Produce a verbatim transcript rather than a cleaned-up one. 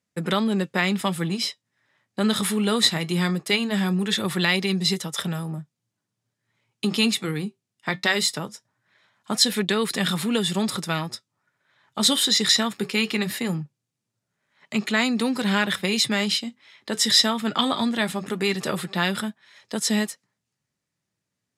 de brandende pijn van verlies, dan de gevoelloosheid die haar meteen na haar moeders overlijden in bezit had genomen. In Kingsbury, haar thuisstad, had ze verdoofd en gevoelloos rondgedwaald, alsof ze zichzelf bekeek in een film. Een klein donkerharig weesmeisje dat zichzelf en alle anderen ervan probeerde te overtuigen dat ze het